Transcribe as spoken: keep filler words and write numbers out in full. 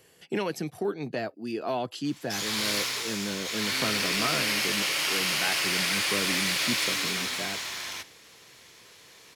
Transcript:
You know, it's important that we all keep that in the in the in the front of our mind, and or in the back of the mind, wherever you keep something like that.